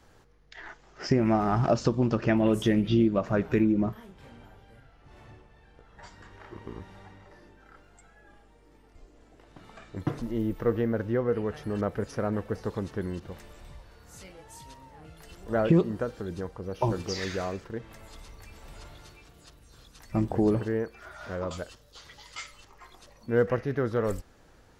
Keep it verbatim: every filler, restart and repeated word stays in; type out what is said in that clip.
Sì, ma a sto punto chiamalo Gengiva, fai prima. I pro gamer di Overwatch non apprezzeranno questo contenuto. Beh, Io... intanto vediamo cosa scelgono oh. gli altri. Fanculo. Eh vabbè. Nelle partite userò